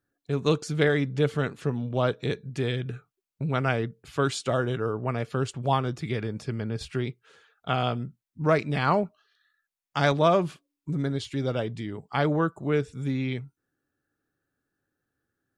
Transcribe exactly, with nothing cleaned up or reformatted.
It looks very different from what it did when I first started or when I first wanted to get into ministry. Um, right now, I love the ministry that I do. I work with the